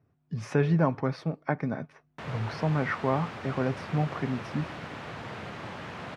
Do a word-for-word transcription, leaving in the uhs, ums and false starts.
Il s'agit d'un poisson agnate, donc sans mâchoire et relativement primitif.